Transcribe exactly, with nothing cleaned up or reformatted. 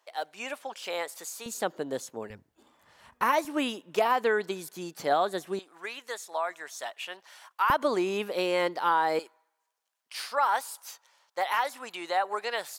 a beautiful chance to see something this morning. As we gather these details, as we read this larger section, I believe and I trust that as we do that, we're going to